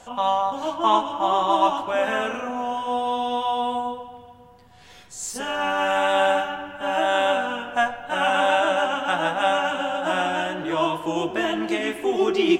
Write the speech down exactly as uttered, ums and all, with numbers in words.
acquero Segno fu ben che fu di